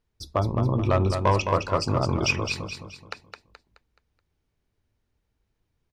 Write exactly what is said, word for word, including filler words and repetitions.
Banken und Landesbausparkassen angeschlossen.